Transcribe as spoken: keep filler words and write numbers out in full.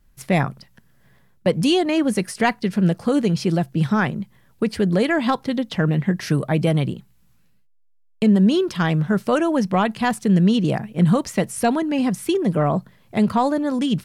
found. But D N A was extracted from the clothing she left behind, which would later help to determine her true identity. In the meantime, her photo was broadcast in the media in hopes that someone may have seen the girl and call in a lead